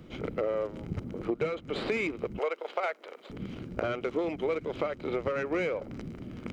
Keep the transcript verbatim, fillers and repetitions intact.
um, who does perceive the political factors, and to whom political factors are very real.